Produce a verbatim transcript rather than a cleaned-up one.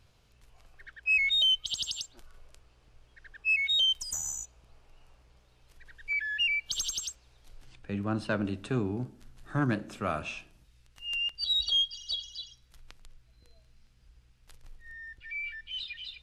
Page one seventy-two, hermit thrush.